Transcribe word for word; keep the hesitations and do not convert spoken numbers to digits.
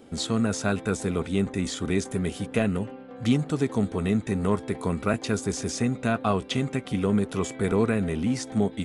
En zonas altas del oriente y sureste mexicano, viento de componente norte con rachas de sesenta a ochenta kilómetros por hora en el istmo y